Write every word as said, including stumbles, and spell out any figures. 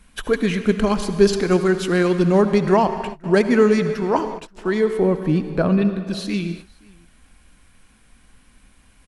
As quick as you could toss a biscuit over its rail, the Nordby dropped, regularly dropped three or four feet down into the sea.